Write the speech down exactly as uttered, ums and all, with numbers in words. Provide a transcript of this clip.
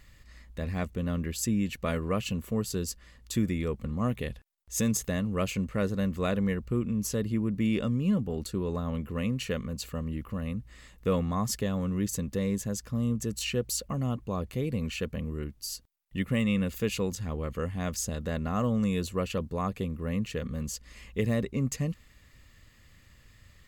that have been under siege by Russian forces to the open market. Since then, Russian President Vladimir Putin said he would be amenable to allowing grain shipments from Ukraine, though Moscow in recent days has claimed its ships are not blockading shipping routes. Ukrainian officials, however, have said that not only is Russia blocking grain shipments, it had intent